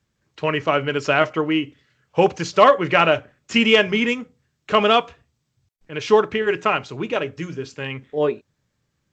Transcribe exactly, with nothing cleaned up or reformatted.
twenty-five minutes after we hope to start. We've got a T D N meeting coming up in a shorter period of time, so we got to do this thing. Well,